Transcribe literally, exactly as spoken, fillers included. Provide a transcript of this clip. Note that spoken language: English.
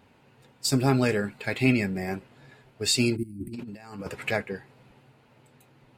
Sometime later, Titanium Man was seen being beaten down by the Protector.